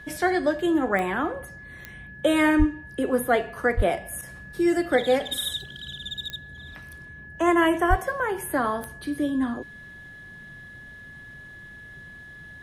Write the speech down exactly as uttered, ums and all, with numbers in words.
I started looking around and it was like crickets. Cue the crickets. And I thought to myself, do they not